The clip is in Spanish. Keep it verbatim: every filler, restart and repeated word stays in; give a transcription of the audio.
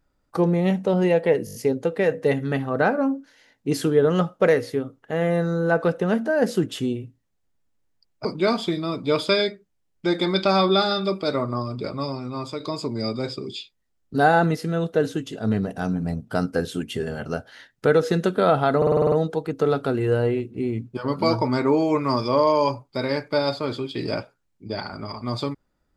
Comí en estos días que siento que desmejoraron y subieron los precios. En la cuestión esta de sushi. Yo sí, no, yo sé de qué me estás hablando, pero no, yo no, no soy consumidor de sushi. Nada, a mí sí me gusta el sushi. A mí me, a mí me encanta el sushi, de verdad. Pero siento que bajaron un poquito la calidad y, y Yo me puedo no. comer uno, dos, tres pedazos de sushi ya. Ya, no, no son.